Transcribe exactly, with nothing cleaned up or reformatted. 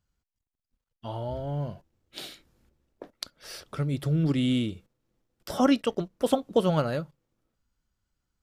어. 그럼 이 동물이 털이 조금 뽀송뽀송하나요?